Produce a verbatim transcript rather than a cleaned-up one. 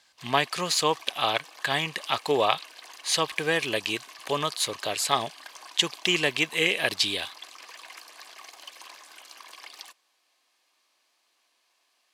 Microsoft ᱟᱨ kind ᱟᱠᱚᱣᱟᱜ software ᱞᱟᱹᱜᱤᱫ ᱯᱚᱱᱚᱛ ᱥᱚᱨᱠᱟᱨ ᱥᱟᱶ ᱪᱩᱠᱛᱤ ᱞᱟᱹᱜᱤᱫ ᱮ ᱟᱹᱨᱡᱤᱭᱟ ᱾